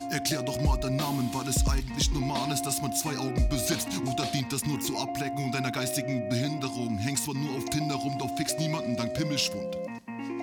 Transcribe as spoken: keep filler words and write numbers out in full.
Erklär doch mal deinen Namen, weil es eigentlich normal ist, dass man zwei Augen besitzt. Oder dient das nur zur Ablenkung deiner geistigen Behinderung? Hängst zwar nur auf Tinder rum, doch fixst niemanden dank Pimmelschwund.